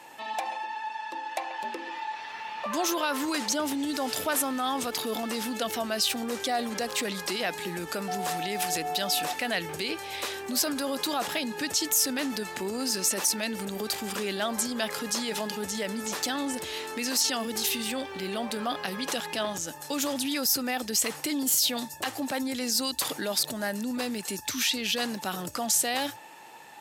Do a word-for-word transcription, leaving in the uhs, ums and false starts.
Bonjour à vous et bienvenue dans trois en un, votre rendez-vous d'information locale ou d'actualité, appelez-le comme vous voulez, vous êtes bien sur Canal B. Nous sommes de retour après une petite semaine de pause. Cette semaine, vous nous retrouverez lundi, mercredi et vendredi à midi quinze, mais aussi en rediffusion les lendemains à huit heures quinze. Aujourd'hui, au sommaire de cette émission, accompagner les autres lorsqu'on a nous-mêmes été touchés jeunes par un cancer,